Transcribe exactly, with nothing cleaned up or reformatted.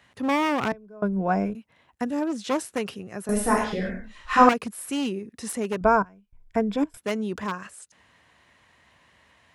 Tomorrow I am going away, and I was just thinking as I sat here how I could see you to say goodbye, and just then you passed.